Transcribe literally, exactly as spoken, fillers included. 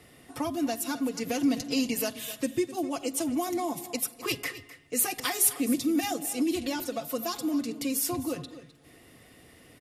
problem that's happened with development aid is that the people, it's a one-off, it's quick. It's like ice cream, it melts immediately after, but for that moment it tastes so good.